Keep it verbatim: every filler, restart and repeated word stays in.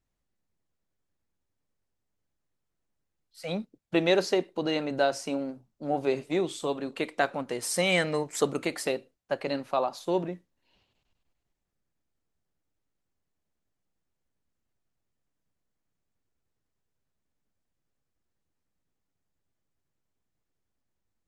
Sim. Primeiro você poderia me dar assim um, um overview sobre o que está acontecendo, sobre o que que você está querendo falar sobre?